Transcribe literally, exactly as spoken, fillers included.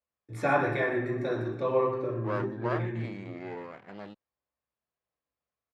بتساعدك يعني إن أنت تتطور أكتر من من غير والله منها. أنا